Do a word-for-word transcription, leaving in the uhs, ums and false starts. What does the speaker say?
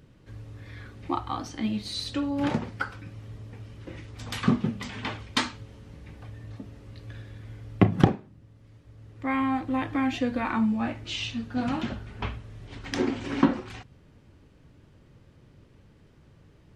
What else? I need stalk. Brown, light brown sugar and white sugar.